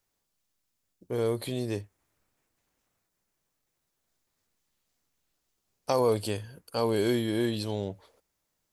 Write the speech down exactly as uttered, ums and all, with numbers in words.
Euh, aucune idée. Ah ouais, ok. Ah ouais, eux, eux, ils ont.